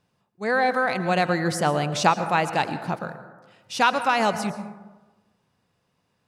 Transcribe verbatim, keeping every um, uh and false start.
Wherever and whatever you're selling, Shopify's got you covered. Shopify helps you...